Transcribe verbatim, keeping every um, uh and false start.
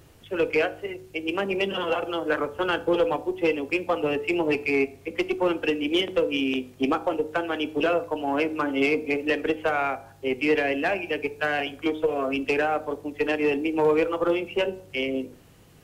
Eso lo que hace es ni más ni menos darnos la razón al pueblo mapuche de Neuquén cuando decimos de que este tipo de emprendimientos y, y más cuando están manipulados como es, es la empresa eh, Piedra del Águila, que está incluso integrada por funcionarios del mismo gobierno provincial, eh,